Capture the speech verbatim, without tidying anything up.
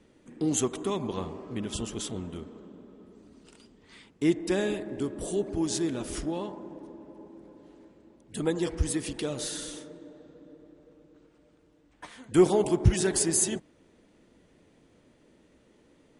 onze octobre mille neuf cent soixante-deux, était de proposer la foi de manière plus efficace, de rendre plus accessible